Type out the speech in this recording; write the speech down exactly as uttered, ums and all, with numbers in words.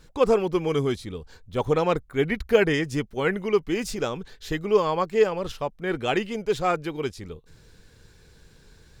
কথার মতো মনে হয়েছিল যখন আমার ক্রেডিট কার্ডে যে পয়েন্টগুলো পেয়েছিলাম সেগুলো আমাকে আমার স্বপ্নের গাড়ি কিনতে সাহায্য করেছিল।